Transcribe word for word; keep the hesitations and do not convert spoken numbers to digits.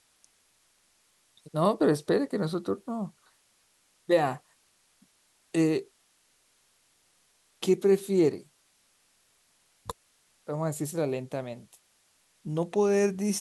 No, pero espere que no es su turno. Vea, eh, ¿qué prefiere? Vamos a decírsela lentamente. No poder